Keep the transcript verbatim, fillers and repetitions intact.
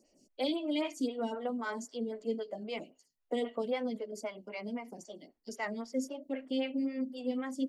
El inglés sí lo hablo más y lo entiendo también, pero el coreano, yo no sé, el coreano me fascina. O sea, no sé si es porque es un idioma así